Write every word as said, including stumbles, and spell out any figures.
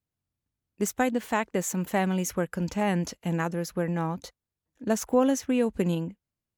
Despite the fact that some families were content and others were not, La Scuola's reopening